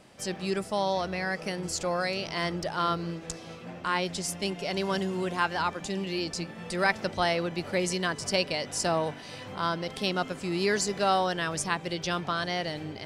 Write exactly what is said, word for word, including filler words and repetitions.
It's a beautiful American story, and um, I just think anyone who would have the opportunity to direct the play would be crazy not to take it. So um, it came up a few years ago, and I was happy to jump on it, and